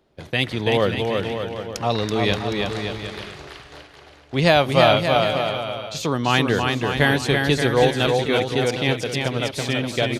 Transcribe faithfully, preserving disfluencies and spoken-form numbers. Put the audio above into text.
Thank you, Lord. Thank you, Lord. Lord. Lord. Hallelujah. Hallelujah. Hallelujah. We have, we have, uh, uh, just a reminder, reminder parents who have kids that are old enough to go to kids camp that's coming up soon. You got to